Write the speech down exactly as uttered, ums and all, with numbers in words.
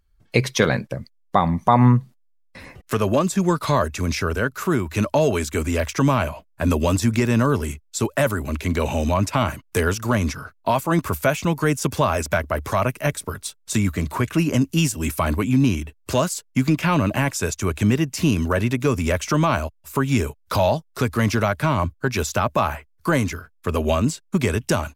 Excelentă. Pam, pam. For the ones who work hard to ensure their crew can always go the extra mile, and the ones who get in early so everyone can go home on time, there's Grainger, offering professional-grade supplies backed by product experts so you can quickly and easily find what you need. Plus, you can count on access to a committed team ready to go the extra mile for you. Call, click Grainger dot com, or just stop by. Grainger, for the ones who get it done.